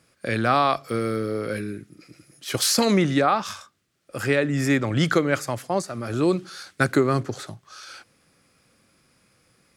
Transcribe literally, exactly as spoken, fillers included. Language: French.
Elle a, euh, elle, sur cent milliards réalisés dans l'e-commerce en France, Amazon n'a que vingt pour cent.